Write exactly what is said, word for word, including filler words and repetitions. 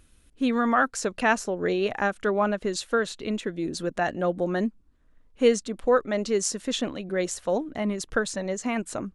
He remarks of Castlereagh after one of his first interviews with that nobleman, "His deportment is sufficiently graceful, and his person is handsome."